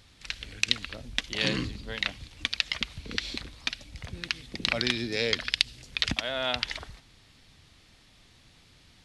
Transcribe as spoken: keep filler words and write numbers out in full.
Yes, it's very nice. What is it? Uh,